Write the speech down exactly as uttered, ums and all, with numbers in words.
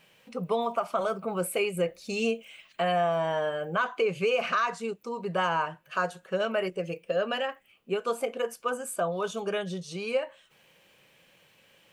Muito bom estar falando com vocês aqui uh, na T V, rádio e YouTube da Rádio Câmara e T V Câmara, e eu estou sempre à disposição. Hoje um grande dia.